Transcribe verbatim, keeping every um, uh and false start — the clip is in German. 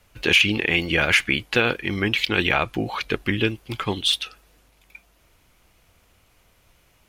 Es erschien ein Jahr später im Münchner Jahrbuch der bildenden Kunst.